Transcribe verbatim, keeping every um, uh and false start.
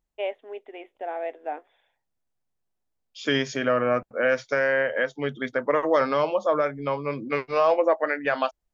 que es muy triste, la verdad. Sí, sí, la verdad, este es muy triste, pero bueno, no vamos a hablar, no, no, no no vamos a poner ya más